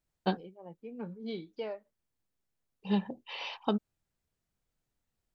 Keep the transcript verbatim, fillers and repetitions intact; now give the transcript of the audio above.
Ờ, nghĩ ra là kiếm được cái gì chứ. Hôm